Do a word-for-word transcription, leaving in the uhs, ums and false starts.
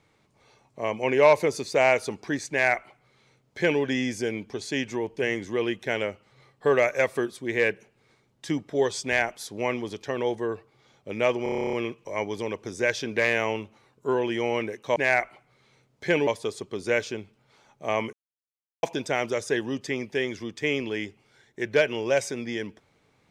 Um, on the offensive side, some pre-snap penalties and procedural things really kind of hurt our efforts. We had two poor snaps. One was a turnover. Another one uh, was on a possession down early on that cost snap penalty, cost us a possession. Um, oftentimes I say routine things routinely. It doesn't lessen the importance